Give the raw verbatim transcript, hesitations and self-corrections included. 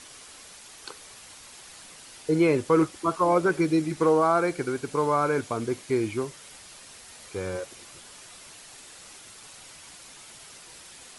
E niente, poi l'ultima cosa che devi provare, che dovete provare, è il pan de queijo, che è